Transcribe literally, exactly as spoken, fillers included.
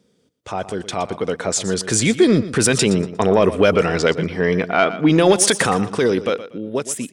popular topic with our customers, because you've been presenting on a lot of webinars I've been hearing. Uh, we know what's to come, clearly, but what's the